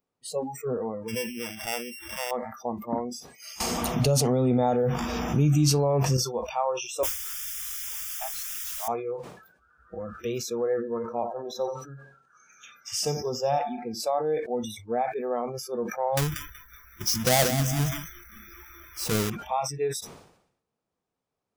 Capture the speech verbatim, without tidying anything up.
subwoofer or whatever you want to have it called. I call them prongs. It doesn't really matter. Leave these alone because this is what powers your subwoofer. Actually, just audio or bass or whatever you want to call it from your subwoofer. It's as simple as that. You can solder it or just wrap it around this little prong. It's that easy. So positives.